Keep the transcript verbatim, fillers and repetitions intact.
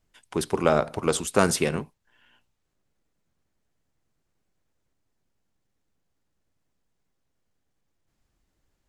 pues por la, por la sustancia, ¿no?